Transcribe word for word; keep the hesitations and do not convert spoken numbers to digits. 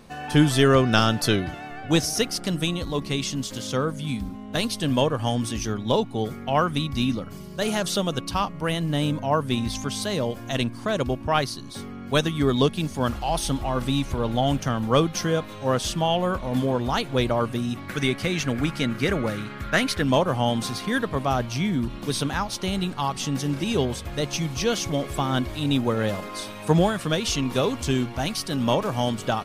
two zero nine two. With six convenient locations to serve you, Bankston Motorhomes is your local R V dealer. They have some of the top brand name R Vs for sale at incredible prices. Whether you are looking for an awesome R V for a long-term road trip or a smaller or more lightweight R V for the occasional weekend getaway, Bankston Motorhomes is here to provide you with some outstanding options and deals that you just won't find anywhere else. For more information, go to bankston motorhomes dot